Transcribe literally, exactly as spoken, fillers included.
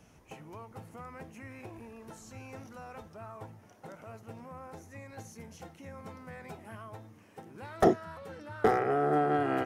She woke up from a dream, seeing blood about. Her husband was innocent, she killed him anyhow. La, la, la.